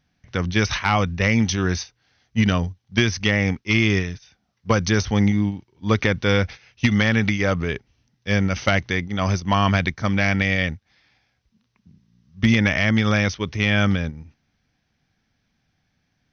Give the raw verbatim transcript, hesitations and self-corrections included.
of just how dangerous, you know, this game is. But just when you look at the humanity of it and the fact that, you know, his mom had to come down there and be in the ambulance with him and